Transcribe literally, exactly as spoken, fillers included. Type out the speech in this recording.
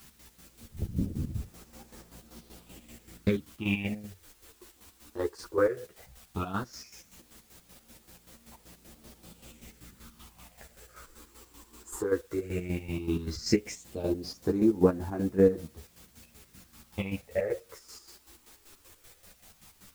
eighteen x squared plus thirty-six times three, one hundred eight x